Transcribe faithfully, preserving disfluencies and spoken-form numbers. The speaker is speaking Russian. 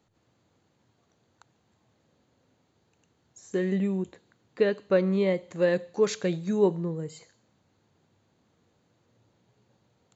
салют как понять твоя кошка ебнулась